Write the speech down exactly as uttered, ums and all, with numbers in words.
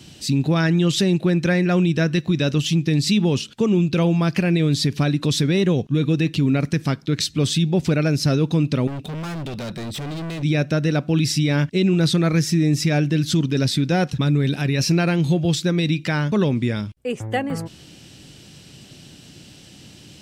Cinco años se encuentra en la unidad de cuidados intensivos con un trauma craneoencefálico severo, luego de que un artefacto explosivo fuera lanzado contra un comando de atención inmediata de la policía en una zona residencial del sur de la ciudad. Manuel Arias Naranjo, Voz de América, Colombia. Están